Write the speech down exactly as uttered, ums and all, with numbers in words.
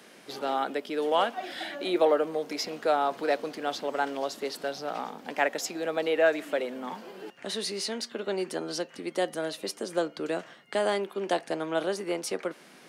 d'aquí d'Olot i valorem moltíssim que poder continuar celebrant les festes, eh, encara que sigui d'una manera diferent, no? Associacions que organitzen les activitats de les festes d'Altura cada any contacten amb la residència per